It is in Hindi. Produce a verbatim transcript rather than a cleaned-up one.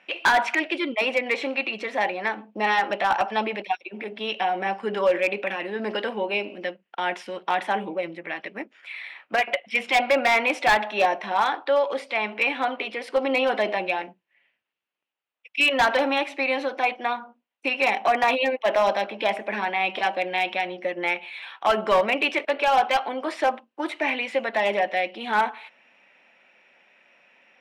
आजकल की जो नई जनरेशन की टीचर्स आ रही है ना, मैं बता अपना भी बता रही हूँ क्योंकि अ, मैं खुद ऑलरेडी पढ़ा रही हूँ, तो मेरे को तो हो गए मतलब आठ सौ आठ साल हो गए मुझे पढ़ाते हुए। बट जिस टाइम पे मैंने स्टार्ट किया था, तो उस टाइम पे हम टीचर्स को भी नहीं होता इतना ज्ञान, क्योंकि ना तो हमें एक्सपीरियंस होता इतना, ठीक है? और ना ही हमें पता होता कि कैसे पढ़ाना है, क्या करना है, क्या नहीं करना है। और गवर्नमेंट टीचर का क्या होता है, उनको सब कुछ पहले से बताया जाता है कि हाँ